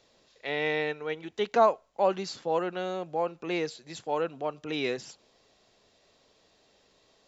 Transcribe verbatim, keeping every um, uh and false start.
And when you take out all these foreigner born players, these foreign born players,